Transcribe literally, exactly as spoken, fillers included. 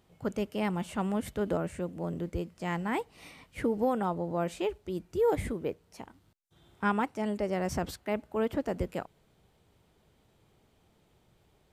পক্ষ থেকে আমার সমস্ত দর্শক বন্ধুদের জানাই শুভ নববর্ষের প্রীতি ও শুভেচ্ছা। আমার চ্যানেলটা যারা সাবস্ক্রাইব করেছো তাদেরকে